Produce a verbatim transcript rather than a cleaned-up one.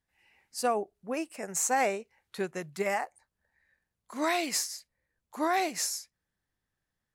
So we can say to the debt, grace, grace.